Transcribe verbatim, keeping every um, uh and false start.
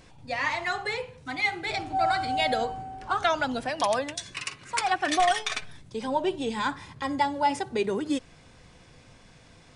Dạ em đâu biết, mà nếu em biết em cũng đâu nói chị nghe được. à? Công làm người phản bội nữa. Sao lại là phản bội? Chị không có biết gì hả? Anh đăng quang sắp bị đuổi việc.